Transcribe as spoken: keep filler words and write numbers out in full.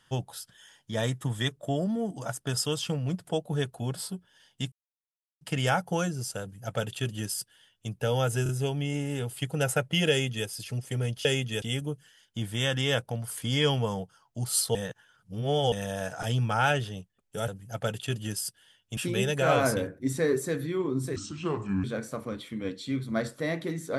poucos. E aí tu vê como as pessoas tinham muito pouco recurso e criar coisas, sabe? A partir disso. Então, às vezes eu me eu fico nessa pira aí de assistir um filme antigo aí, de antigo e ver ali é, como filmam, o som, é, um, é, a imagem, eu acho, a partir disso. Isso bem Sim, legal, assim. cara. E você viu, não sei se você já viu, já que você tá falando de filmes antigos, mas tem aqueles,